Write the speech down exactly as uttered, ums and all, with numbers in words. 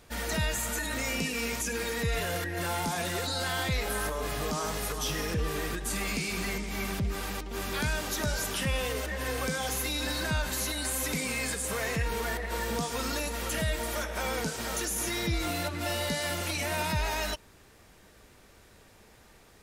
Destiny to live a life of opportunity. I'm just kidding. Where I see love, she sees a friend. What will it take for her to see a man behind?